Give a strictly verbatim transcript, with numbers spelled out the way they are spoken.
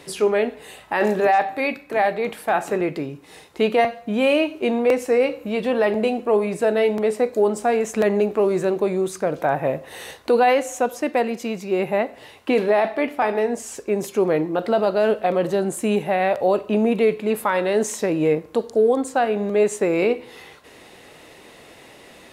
Instrument and rapid credit facility. ठीक है, ये इनमें से ये जो लेंडिंग प्रोविज़न है इनमें से कौन सा इस लेंडिंग प्रोविज़न को यूज़ करता है? तो गाइस सबसे पहली चीज़ ये है कि रैपिड फाइनेंस इंस्ट्रूमेंट, मतलब अगर इमरजेंसी है और इमीडिएटली फाइनेंस चाहिए तो कौन सा इनमें से